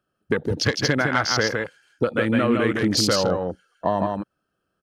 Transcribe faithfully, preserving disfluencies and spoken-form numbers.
They're protecting an asset that they know they can sell. Um,